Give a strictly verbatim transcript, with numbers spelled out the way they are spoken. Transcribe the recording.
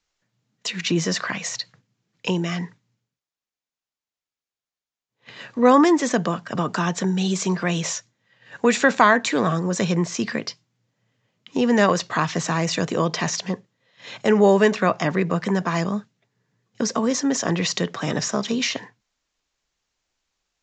through Jesus Christ. Amen. Romans is a book about God's amazing grace, which for far too long was a hidden secret. Even though it was prophesied throughout the Old Testament and woven throughout every book in the Bible, it was always a misunderstood plan of salvation.